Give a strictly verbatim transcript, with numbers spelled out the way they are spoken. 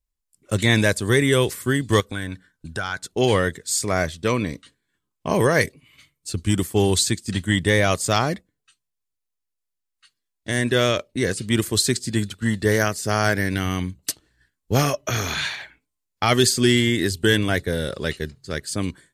Again, that's radio free brooklyn dot org slash donate. All right. It's a beautiful sixty degree day outside. And, uh, yeah, it's a beautiful sixty degree day outside. And, um, well, uh, obviously it's been like a, like a, like some